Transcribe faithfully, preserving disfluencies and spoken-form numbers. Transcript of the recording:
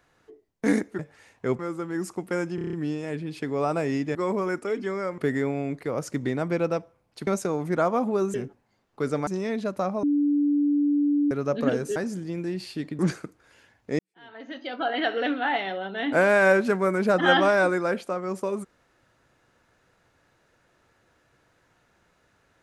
Eu, meus amigos com pena de mim, a gente chegou lá na ilha, pegou o rolê todinho, eu peguei um quiosque bem na beira da... Tipo assim, eu virava a rua assim, coisa mais assim, e já tava lá na beira da praia, mais linda e chique. Ah, mas você tinha planejado levar ela, né? É, eu tinha planejado ah. levar ela e lá estava eu sozinho.